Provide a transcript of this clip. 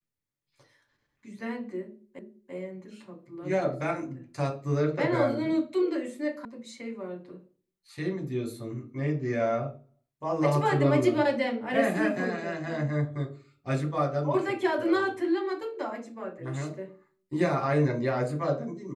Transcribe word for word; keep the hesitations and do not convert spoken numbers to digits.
Güzeldi. Beğendim. Tatlılar da Ya ben güzeldi. tatlıları da Ben adını beğendim. unuttum da üstüne katı bir şey vardı. Şey mi diyorsun? Neydi ya? Vallahi Acı badem, acı hatırlamıyorum. badem He he arasına he he he koyuyordu. he. he. Acı badem de çok Oradaki adını güzeldi. hatırlamadım da acı Hı badem hı. işte. Ya aynen ya, acı badem değil mi?